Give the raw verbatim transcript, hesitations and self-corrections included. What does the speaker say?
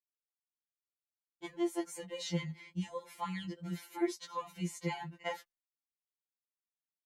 In this exhibition, you will find the first coffee stamp ever.